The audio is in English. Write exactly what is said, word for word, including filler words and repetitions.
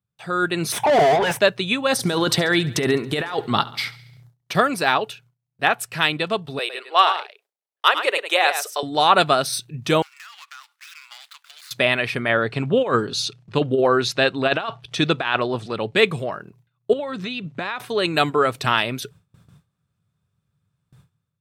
heard in school is that the U S military didn't get out much. Turns out, that's kind of a blatant lie. I'm, I'm gonna, gonna guess, guess a lot of us don't know about the multiple Spanish-American Wars, the wars that led up to the Battle of Little Bighorn, or the baffling number of times